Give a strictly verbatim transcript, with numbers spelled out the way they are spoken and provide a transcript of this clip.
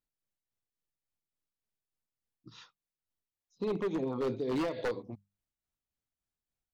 Sì, poi in teoria poi